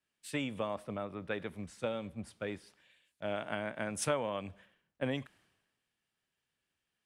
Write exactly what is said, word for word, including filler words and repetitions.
see vast amounts of data from CERN, from space, uh, and, and so on. And in